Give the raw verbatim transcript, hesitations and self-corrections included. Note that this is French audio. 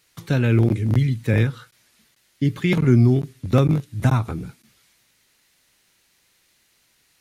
à la longue militaire et prirent le nom d'hommes d'armes.